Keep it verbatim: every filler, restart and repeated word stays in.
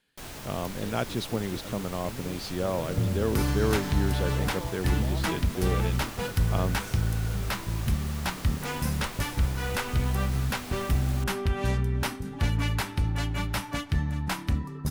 Um, and not just when he was coming off an A C L. I mean, there were there were years I think up there where he just didn't do it. And um,